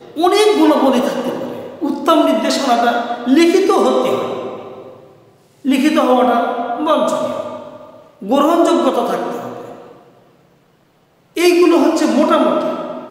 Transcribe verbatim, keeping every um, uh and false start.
অনেক গুণাবলী থাকতে পারে। উত্তম নির্দেশনাটা লিখিত হতে হয়, লিখিত হওয়াটা বাঞ্ছনীয়, গ্রহণযোগ্যতা থাকতে হবে। এইগুলো হচ্ছে মোটামুটি